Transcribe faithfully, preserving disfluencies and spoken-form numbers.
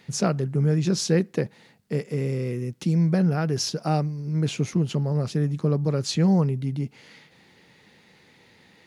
S A del duemiladiciassette e, e Tim Bernardes ha messo su insomma una serie di collaborazioni, di, di